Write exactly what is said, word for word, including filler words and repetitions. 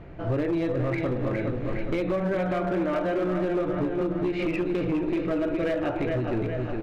ধরে নিয়ে ধর্ষণ করেন। এই ঘটনা কাউকে না জানানোর জন্য ভুক্তভোগী শিশুকে হুমকি প্রদান করে আতিক হুজুর।